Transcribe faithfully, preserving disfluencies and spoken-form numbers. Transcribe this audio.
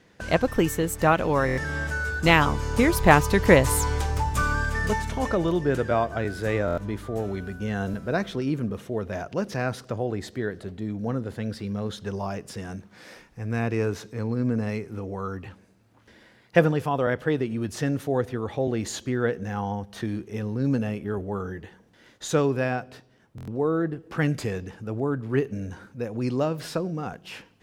epiclesis dot org. Now, here's Pastor Chris. Let's talk a little bit about Isaiah before we begin, but actually even before that, let's ask the Holy Spirit to do one of the things He most delights in, and that is illuminate the Word. Heavenly Father, I pray that You would send forth Your Holy Spirit now to illuminate Your Word, so that the Word printed, the Word written, that we love so much,